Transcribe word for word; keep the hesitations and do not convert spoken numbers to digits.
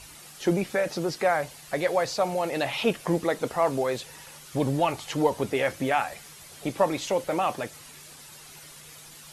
To be fair to this guy, I get why someone in a hate group like the Proud Boys would want to work with the F B I. He probably sought them out like